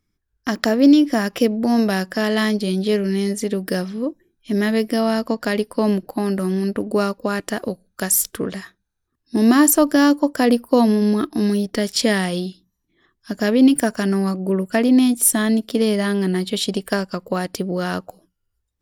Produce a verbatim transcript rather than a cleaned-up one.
Akabinika ak'ebbumba aka langi enjeru n'enzirugavu emabega waako kaliko omukondo omuntu gw'akwata okukasitula. Mu maaso gaako kaliko omumwa omuyita caayi. Akabinika kano waggulu kalina ekisaanikira era nga nakyo kiriko akakwatibwako.